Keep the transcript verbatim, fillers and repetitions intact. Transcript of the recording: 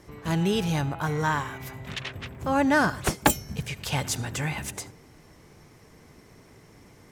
I need him alive. Or not, if you catch my drift.